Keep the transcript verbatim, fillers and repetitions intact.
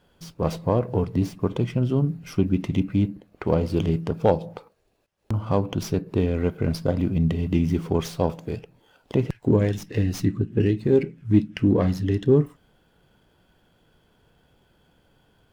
bus bar or this protection zone should be T D P'd to isolate the fault. How to set the reference value in the Daisy Force software. It requires a circuit breaker with two isolators.